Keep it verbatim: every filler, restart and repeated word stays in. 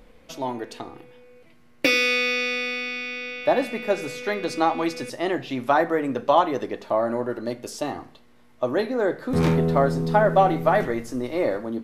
longer time. That is because the string does not waste its energy vibrating the body of the guitar in order to make the sound. A regular acoustic guitar's entire body vibrates in the air when you